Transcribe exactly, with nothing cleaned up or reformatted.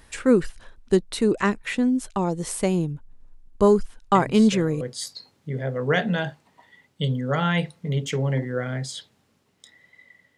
Truth, the two actions are the same. Both are and injury. So it's, you have a retina in your eye, in each one of your eyes.